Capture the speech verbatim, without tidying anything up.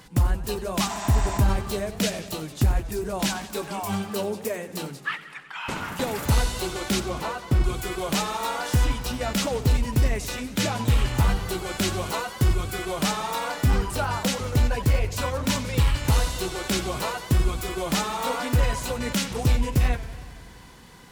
만들어 나의 랩을 잘 들어 여기 이 노래는 Yo 핫 뜨거 뜨거 핫 뜨거 뜨거 핫 쉬지 않고 뛰는 내 심장이 핫 뜨거 뜨거 핫 뜨거 뜨거 핫 불타오르는 나의 젊음이 핫 뜨거 뜨거 핫 뜨거 뜨거 핫 여기 내 손에 쥐고 있는 앱